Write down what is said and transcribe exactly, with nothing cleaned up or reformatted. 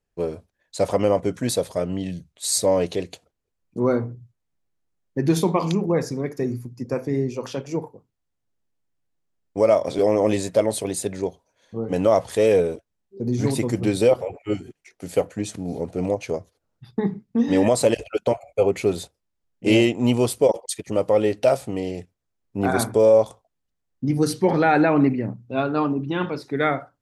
Ouais. Ça fera même un peu plus, ça fera mille cent et quelques. Ouais. Mais deux cents par jour, ouais, c'est vrai que t'as- il faut que tu taffé genre chaque jour, quoi. Voilà, en, en les étalant sur les sept jours. Ouais. Maintenant, après, euh, T'as des vu que jours c'est que dans... deux heures, on peut, je peux faire plus ou un peu moins, tu vois. Mais au moins, ça laisse le temps pour faire autre chose. Ouais. Et niveau sport, parce que tu m'as parlé taf, mais niveau Ah, sport, niveau sport, là, là, on est bien. Là, là, on est bien parce que là.